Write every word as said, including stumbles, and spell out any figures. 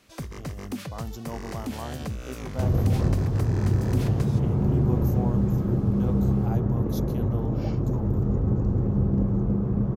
in Barnes and Noble online in paperback form, and in ebook form through Nook, iBooks, Kindle, and Kobo.